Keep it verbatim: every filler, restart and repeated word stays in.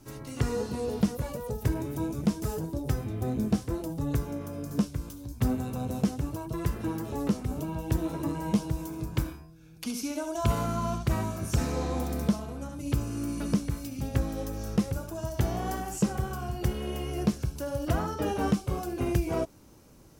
Quisiera una canción para un amigo que no puede salir de la melancolía.